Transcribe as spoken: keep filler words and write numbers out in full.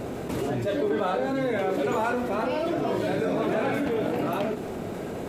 अच्छा तू भी बाहर चलो बाहर बाहर